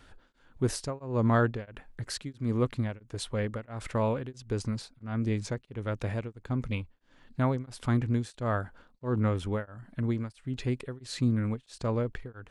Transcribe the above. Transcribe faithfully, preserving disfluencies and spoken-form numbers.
with Stella Lamar dead. Excuse me looking at it this way, but after all, it is business, and I'm the executive at the head of the company. Now we must find a new star, Lord knows where, and we must retake every scene in which Stella appeared.